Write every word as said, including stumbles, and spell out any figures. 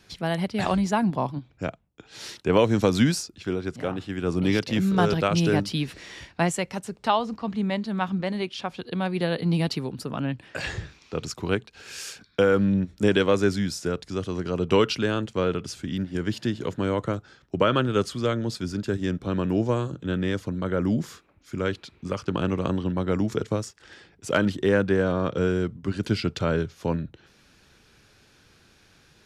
Weil dann hätte er ja auch nicht sagen brauchen. Ja. Der war auf jeden Fall süß. Ich will das jetzt ja, gar nicht hier wieder so negativ immer direkt äh, darstellen. Negativ. Weißt du, kannst du tausend Komplimente machen. Benedikt schafft es immer wieder in Negative umzuwandeln. Das ist korrekt. Ähm, nee, der war sehr süß. Der hat gesagt, dass er gerade Deutsch lernt, weil das ist für ihn hier wichtig auf Mallorca. Wobei man ja dazu sagen muss, wir sind ja hier in Palma Nova in der Nähe von Magaluf. Vielleicht sagt dem einen oder anderen Magaluf etwas. Ist eigentlich eher der äh, britische Teil von